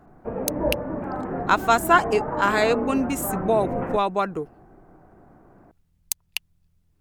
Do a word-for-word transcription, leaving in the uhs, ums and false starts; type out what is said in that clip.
Afasa ahabon bi si bɔɔl kukuabɔ do.